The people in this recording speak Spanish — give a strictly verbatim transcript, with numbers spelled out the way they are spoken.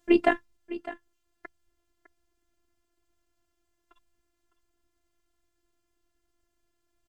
ahorita, ahorita.